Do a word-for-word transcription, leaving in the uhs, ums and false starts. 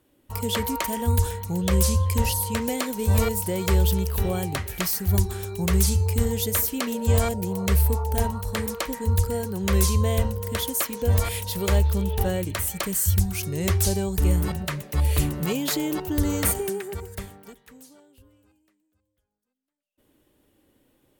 Que j'ai du talent, on me dit que je suis merveilleuse, d'ailleurs je m'y crois le plus souvent. On me dit que je suis mignonne, il ne faut pas me prendre pour une conne. On me dit même que je suis bonne, je vous raconte pas l'excitation, je n'ai pas d'organe, mais j'ai le plaisir